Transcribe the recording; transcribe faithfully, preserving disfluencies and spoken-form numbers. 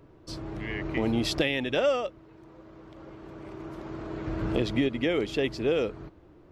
When you stand it up, it's good to go. It shakes it up.